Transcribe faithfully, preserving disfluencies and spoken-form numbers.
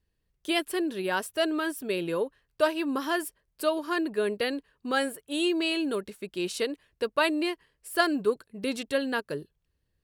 کینٛژن ریاستن منٛز میلٮ۪و تۄہہِ محظ ژۄوہن گٲنٛٹن منٛز ای میل نوٹفکیشن تہٕ پننہِ صندُک ڈجٹل نقل۔